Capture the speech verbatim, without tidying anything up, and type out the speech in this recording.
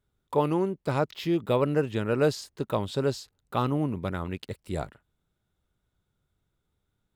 قونوٗن تحت چھِ گورنر جنرلس تہٕ کونسلس قونوٗن بناونٕکۍ اختیار۔